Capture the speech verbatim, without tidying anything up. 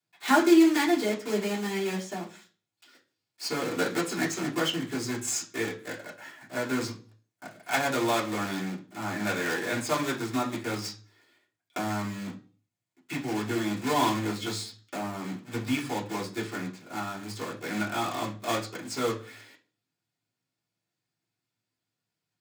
How do you manage it within uh, yourself? So that, that's an excellent question because it's it, uh, uh, there's I had a lot of learning uh, in that area, and some of it is not because um, people were doing it wrong. It was just um, the default was different uh, historically, and I'll, I'll explain. So